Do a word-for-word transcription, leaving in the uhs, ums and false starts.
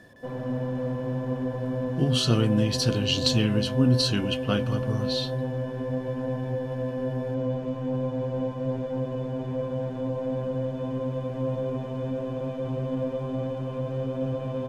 Also in these television series, Winnetou was played by Bryce.